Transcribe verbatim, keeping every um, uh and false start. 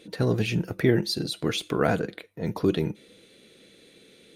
Television appearances were sporadic, including